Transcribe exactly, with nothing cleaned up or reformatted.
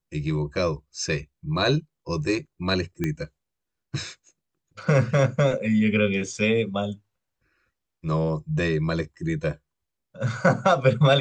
equivocado. C, mal o D, mal escrita. Y yo creo que sé mal. No, D, mal escrita. Pero mal